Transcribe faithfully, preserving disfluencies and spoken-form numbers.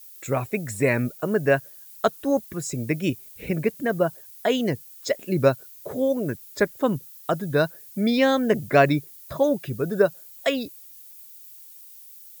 traffic jam ꯑꯃꯗ ꯑꯇꯣꯞꯄꯁꯤꯡꯗꯒꯤ ꯍꯦꯟꯒꯠꯅꯕ ꯑꯩꯅ ꯆꯠꯂꯤꯕ ꯈꯣꯡꯅ ꯆꯠꯐꯝ ꯑꯗꯨꯗ ꯃꯤꯌꯥꯝꯅ ꯒꯥꯔꯤ ꯊꯧꯈꯤꯕꯗꯨꯗ ꯑꯩ